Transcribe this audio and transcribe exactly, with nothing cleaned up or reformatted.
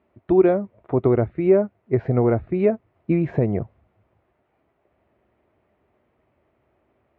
Pintura, fotografía, escenografía y diseño.